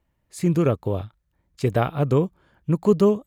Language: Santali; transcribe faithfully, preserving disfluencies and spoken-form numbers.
ᱥᱤᱸᱫᱩᱨ ᱟᱠᱚᱣᱟ ᱾ ᱪᱮᱫᱟᱜ ᱟᱫᱚ ᱱᱩᱠᱩᱫᱚ